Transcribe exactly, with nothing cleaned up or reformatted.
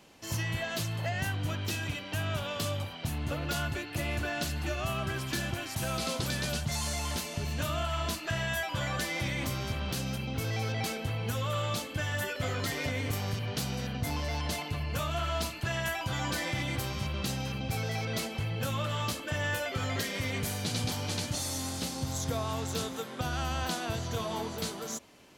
Scars of the mind.